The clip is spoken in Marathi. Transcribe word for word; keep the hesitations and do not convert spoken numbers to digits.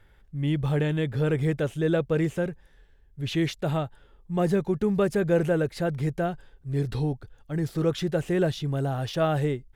मी भाड्याने घर घेत असलेला परिसर, विशेषतः माझ्या कुटुंबाच्या गरजा लक्षात घेता, निर्धोक आणि सुरक्षित असेल अशी मला आशा आहे.